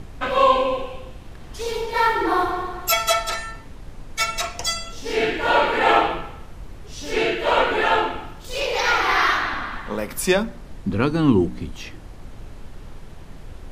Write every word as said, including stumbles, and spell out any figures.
Lekcija Dragan Lukić.